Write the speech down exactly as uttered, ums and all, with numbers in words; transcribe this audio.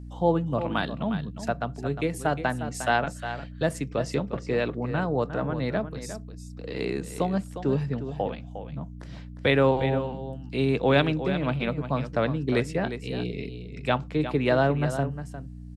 joven normal, ¿no? O sea, tampoco hay que satanizar la situación porque de alguna u otra manera, pues, eh, son actitudes de un joven, ¿no? Pero, eh, obviamente, me imagino que cuando estaba en la iglesia, eh, digamos que quería dar una san